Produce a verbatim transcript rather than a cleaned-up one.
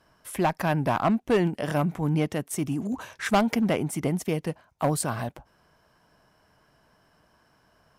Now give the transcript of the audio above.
Flackernde Ampeln ramponierter C D U, schwankender Inzidenzwerte außerhalb